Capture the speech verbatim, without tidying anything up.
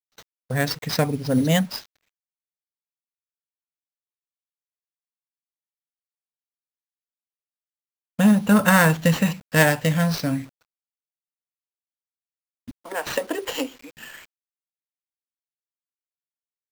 O resto que sobra dos alimentos. Ah, então, ah tem, ah, tem razão. Ah, sempre tem.